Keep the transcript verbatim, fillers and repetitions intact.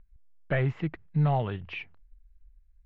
Basic knowledge.